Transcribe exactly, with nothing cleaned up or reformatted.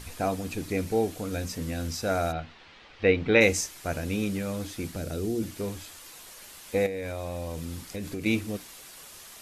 he estado mucho tiempo con la enseñanza de inglés para niños y para adultos, eh, um, el turismo